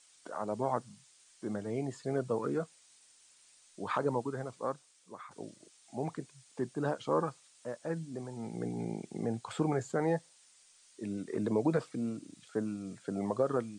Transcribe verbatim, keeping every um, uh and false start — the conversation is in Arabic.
على بعد بملايين السنين الضوئيه، وحاجه موجوده هنا في الارض وممكن تديلها اشاره اقل من من من كسور من الثانيه اللي موجوده في في في المجره